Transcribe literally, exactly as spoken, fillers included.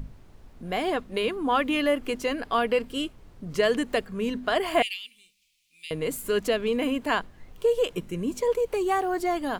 मैं अपने modular kitchen order की जल्द तकमील पर हैरान हूँ। मैंने सोचा भी नहीं था कि ये इतनी जल्दी तैयार हो जाएगा।